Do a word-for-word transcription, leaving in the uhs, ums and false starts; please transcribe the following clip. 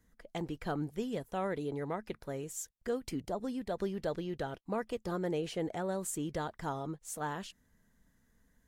and become the authority in your marketplace, go to w w w dot market domination l l c dot com slash